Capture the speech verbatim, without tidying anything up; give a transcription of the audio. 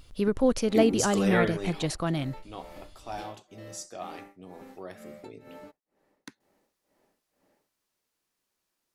He reported Lady Eileen Meredith had just gone in. Not a cloud in the sky, nor a breath of wind.